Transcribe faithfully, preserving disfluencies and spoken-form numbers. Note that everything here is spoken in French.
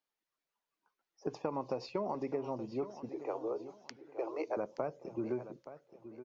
Cette fermentation, en dégageant du dioxyde de carbone, permet à la pâte de lever.